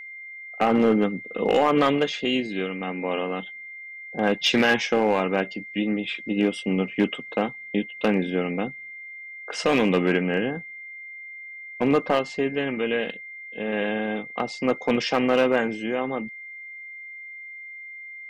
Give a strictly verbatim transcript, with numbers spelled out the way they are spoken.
Anladım. O anlamda şey izliyorum ben bu aralar. Ee, Çimen Show var, belki bilmiş biliyorsundur, YouTube'da. YouTube'dan izliyorum ben. Kısa onun da bölümleri. Onu da tavsiye ederim, böyle e, aslında konuşanlara benziyor ama